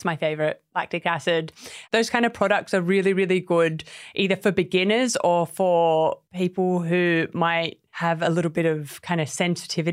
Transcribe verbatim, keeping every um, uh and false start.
It's my favorite, lactic acid. Those kind of products are really, really good either for beginners or for people who might have a little bit of kind of sensitivity